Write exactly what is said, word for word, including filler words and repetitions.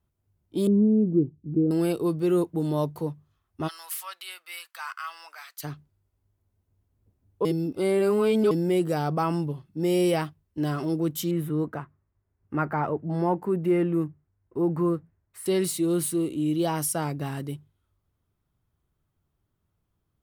Ihuigwe ga-enwe obere okpomọkụ ma n'ụfọdụ ebe ka anwụ ga-acha. Onye mmemme ga-agba mbọ mee ya na ngwụcha izuụka maka okpomọkụ dị elu ogo selshịọs iri asaa ga-adị.